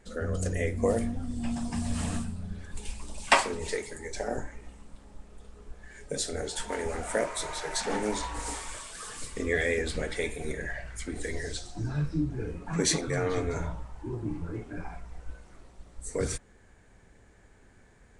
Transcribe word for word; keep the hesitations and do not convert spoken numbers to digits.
We're in with an A chord. So when you take your guitar, this one has twenty-one frets, so six strings. And your A is by taking your three fingers, pushing down on the fourth.